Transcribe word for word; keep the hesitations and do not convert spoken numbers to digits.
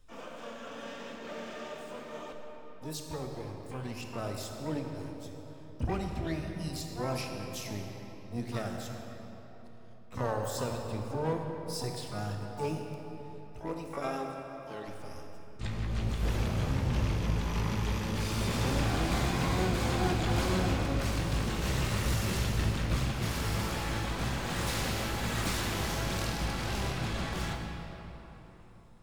This program furnished by Sporting Goods, twenty-three East Washington Street, Newcastle. Call seven two four, six five eight, two five three five.